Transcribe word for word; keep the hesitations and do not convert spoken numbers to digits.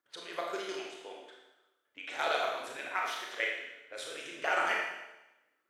zum Evakuierungspunkt. Die Kerle haben uns in den Arsch getreten. Das würde ich ihnen gerne heim.